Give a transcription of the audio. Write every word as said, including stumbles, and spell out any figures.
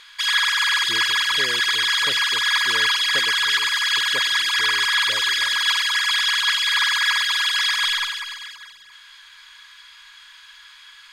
He is interred in Chestnut Grove Cemetery in Jacksonville, Maryland.